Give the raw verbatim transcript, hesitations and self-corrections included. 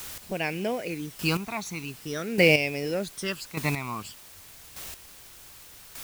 mejorando edición tras edición de menudos chefs que tenemos.